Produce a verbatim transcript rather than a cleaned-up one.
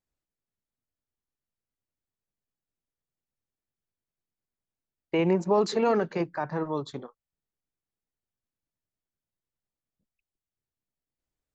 Tennis ball ছিল নাকি কাঠের বল ছিল?